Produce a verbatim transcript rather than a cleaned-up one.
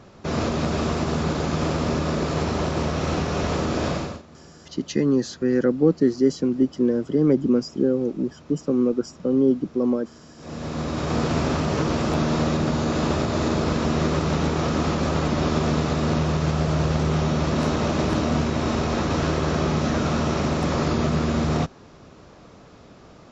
В течение своей работы здесь он длительное время демонстрировал искусство многосторонней дипломатии.